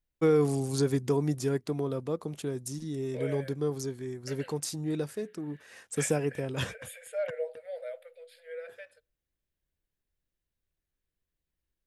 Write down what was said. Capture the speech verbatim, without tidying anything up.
Euh, vous, vous avez dormi directement là-bas, comme tu l'as dit, et le Ouais, lendemain, vous avez, vous avez continué la fête ou ça s'est arrêté à là? c'est c'est ça, le lendemain, on a un peu continué la fête.